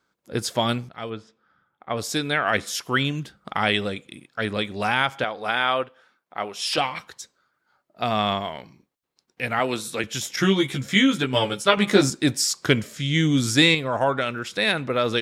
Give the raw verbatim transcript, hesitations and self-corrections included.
It's fun. I was I was sitting there. I screamed. I like I like laughed out loud. I was shocked. Um, and I was like just truly confused at moments. Not because it's confusing or hard to understand, but I was like,